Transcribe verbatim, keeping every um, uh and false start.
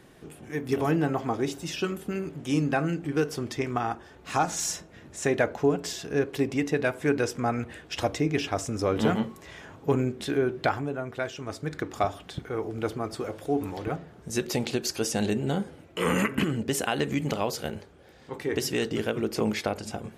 Wir wollen dann nochmal richtig schimpfen, gehen dann über zum Thema Hass. Seyda Kurt äh, plädiert ja dafür, dass man strategisch hassen sollte. Mhm. Und äh, da haben wir dann gleich schon was mitgebracht, äh, um das mal zu erproben, oder? siebzehn Clips Christian Lindner, bis alle wütend rausrennen. Okay. Bis wir die Revolution gestartet haben.